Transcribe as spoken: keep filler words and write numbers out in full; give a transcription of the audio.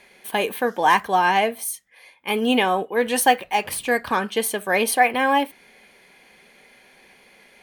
fight for Black lives. And, you know, we're just, like, extra conscious of race right now, I